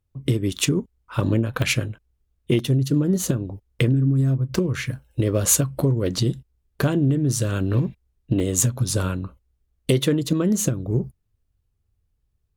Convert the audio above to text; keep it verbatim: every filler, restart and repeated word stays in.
ebicu hamwe n'akashana. Ekyo nikimanyisa ngu emirimo ya butosha nebaasa kukorwa gye kandi n'emizaano neeza kuzaanwa. Ekyo nikimanyisa ngu